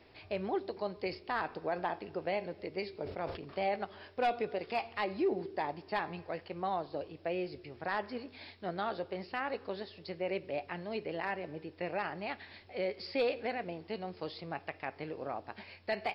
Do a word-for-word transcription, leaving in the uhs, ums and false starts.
È molto contestato, guardate, il governo tedesco al proprio interno, proprio perché aiuta, diciamo, in qualche modo i paesi più fragili. Non oso pensare cosa succederebbe a noi dell'area mediterranea eh, se veramente non fossimo attaccate l'Europa. Tant'è